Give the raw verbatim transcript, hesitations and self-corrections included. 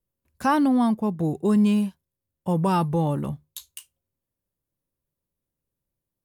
Kanu Nwankwo bụ onye ọgba bọọlụ.